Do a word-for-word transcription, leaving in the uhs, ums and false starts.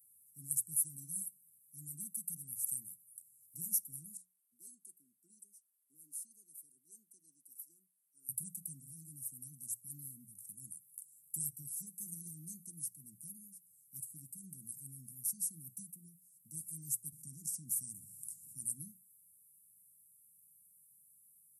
en la especialidad analítica de la escena, de los cuales veinte cumplidos lo han sido de ferviente dedicación a la crítica en Radio Nacional de España en Barcelona, que acogió cordialmente mis comentarios, adjudicándome el honrosísimo título de El Espectador Sincero. Para mí,